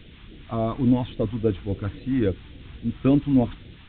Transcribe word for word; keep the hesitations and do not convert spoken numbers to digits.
a, o nosso Estatuto da Advocacia, tanto no